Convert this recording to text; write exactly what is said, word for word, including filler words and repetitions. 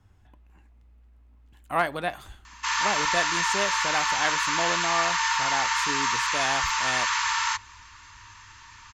All right, with that, all right, with that being said, shout out to Iverson Molinar. Shout out to the staff at